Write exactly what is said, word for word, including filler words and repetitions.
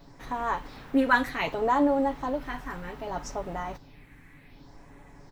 ค่ะมีวางขายตรงด้านนู้นนะคะลูกค้าสามารถไปรับชมได้